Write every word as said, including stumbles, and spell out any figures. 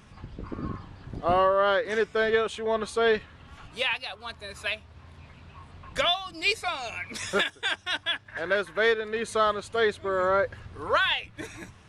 All right, anything else you want to say? Yeah, I got one thing to say. Go Nissan! And that's Vader Nissan of Statesboro, right? Right!